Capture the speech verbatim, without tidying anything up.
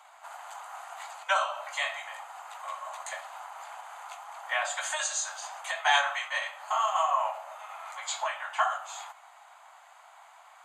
No, it can't be made. Oh, okay. Ask a physicist, can matter be made? Oh, explain your terms.